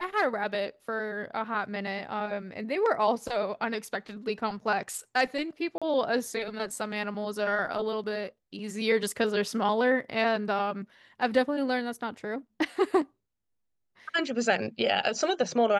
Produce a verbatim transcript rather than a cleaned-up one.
I had a rabbit for a hot minute, um, and they were also unexpectedly complex. I think people assume that some animals are a little bit easier just because they're smaller, and um, I've definitely learned that's not true. one hundred percent, yeah. Some of the smaller